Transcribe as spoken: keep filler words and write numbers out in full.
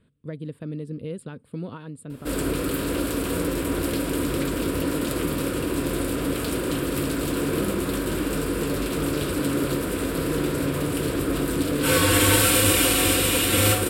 regular feminism is. Like, from what I understand about